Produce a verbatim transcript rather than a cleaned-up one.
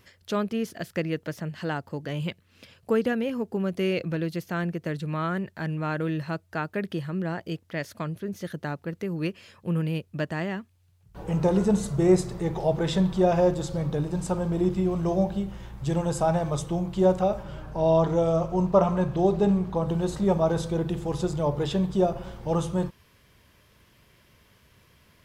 चौंतीस अस्करियत पसंद हलाक हो गए हैं। कोयटा में हुकूमत बलूचिस्तान के तर्जुमान अनवारुल हक काकड़ के हमरा एक प्रेस कॉन्फ्रेंस से खिताब करते हुए उन्होंने बताया, इंटेलिजेंस बेस्ड एक ऑपरेशन किया है जिसमें इंटेलिजेंस हमें मिली थी उन लोगों की जिन्होंने सानह मस्तूम किया था, और उन पर हमने दो दिन कॉन्टीन्यूसली हमारे सिक्योरिटी फोर्सेस ने ऑपरेशन किया और उसमें